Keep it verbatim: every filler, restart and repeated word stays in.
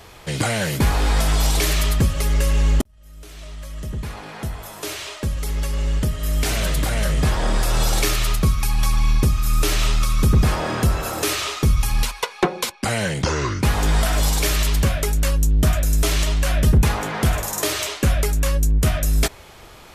Bang.